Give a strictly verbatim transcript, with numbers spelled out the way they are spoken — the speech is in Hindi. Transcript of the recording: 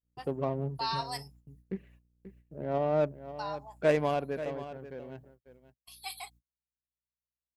तो बावन बावन। यार यार कई मार देता हूँ इसमें फिर मैं फिर मैं